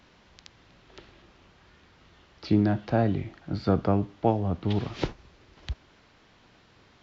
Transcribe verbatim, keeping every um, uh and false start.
ты натали задолбала дура